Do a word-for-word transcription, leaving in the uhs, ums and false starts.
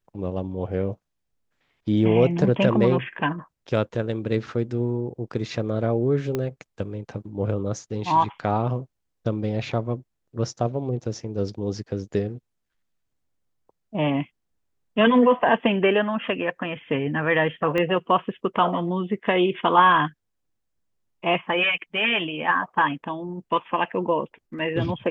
quando ela morreu. E É, não outra tem como não também, ficar. que eu até lembrei, foi do o Cristiano Araújo, né? Que também tá, morreu no acidente de Nossa, carro. Também achava, gostava muito, assim, das músicas dele. é. Eu não gostava, assim, dele eu não cheguei a conhecer. Na verdade, talvez eu possa escutar uma música e falar, ah, essa aí é dele? Ah, tá, então posso falar que eu gosto. Mas eu não sei